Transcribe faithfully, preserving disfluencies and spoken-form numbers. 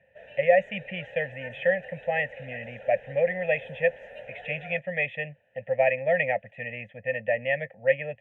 A I C P serves the insurance compliance community by promoting relationships, exchanging information, and providing learning opportunities within a dynamic regulatory